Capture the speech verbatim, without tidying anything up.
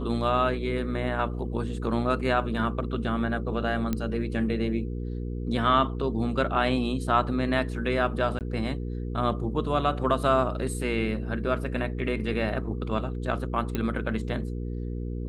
दूंगा, ये मैं आपको कोशिश करूंगा कि आप यहाँ पर, तो जहाँ मैंने आपको बताया मनसा देवी, चंडी देवी, यहाँ आप तो घूमकर आए ही, साथ में नेक्स्ट डे आप जा सकते हैं अ, भूपत वाला। थोड़ा सा इससे हरिद्वार से कनेक्टेड एक जगह है भूपत वाला, चार से पाँच किलोमीटर का डिस्टेंस।